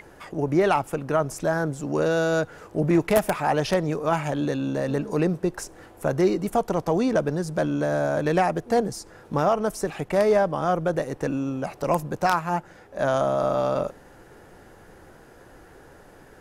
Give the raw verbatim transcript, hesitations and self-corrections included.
وبيلعب في الجراند سلامز وبيكافح علشان يؤهل للأولمبيكس، فدي دي فترة طويلة بالنسبة للاعب التنس. ميار نفس الحكاية، ميار بدأت الاحتراف بتاعها آه